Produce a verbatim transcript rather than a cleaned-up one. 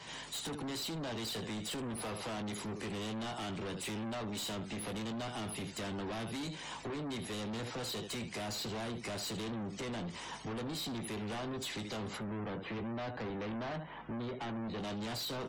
Tsy tokony asiana resabe intsony ny fahafahan'ny filoham-pirenena Andry Rajoelina ho isan'ny mpifaninana amin'ny fifidianana ho avy hoe ny V M F satria gasy ray gasy reny ny tenany. Mbola misy ny velorano tsy vita amin'ny filoha Rajoelina ka ilaina ny hanomezana ny asa